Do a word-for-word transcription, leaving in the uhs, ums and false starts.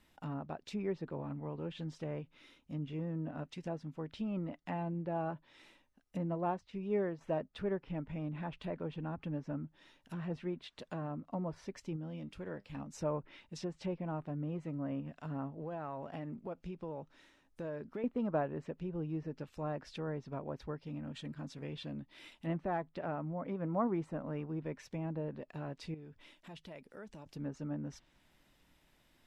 uh, about two years ago on World Oceans Day in June of two thousand fourteen. And uh, in the last two years, that Twitter campaign, hashtag Ocean Optimism, uh, has reached um, almost sixty million Twitter accounts. So it's just taken off amazingly uh, well. And what people... The great thing about it is that people use it to flag stories about what's working in ocean conservation. And in fact, uh, more even more recently, we've expanded uh, to hashtag Earth Optimism in this